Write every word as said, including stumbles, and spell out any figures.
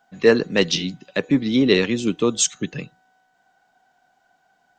Abdel Medjid a publié les résultats du scrutin.